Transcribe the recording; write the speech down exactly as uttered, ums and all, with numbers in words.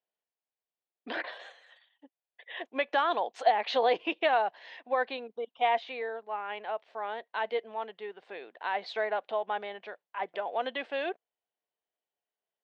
McDonald's, actually, yeah, working the cashier line up front, I didn't wanna do the food. I straight up told my manager, "I don't wanna do food."